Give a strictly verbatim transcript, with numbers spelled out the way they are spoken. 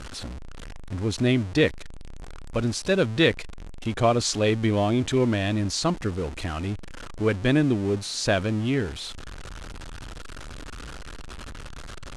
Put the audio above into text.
and was named Dick. But instead of Dick, he caught a slave belonging to a man in Sumterville County who had been in the woods seven years.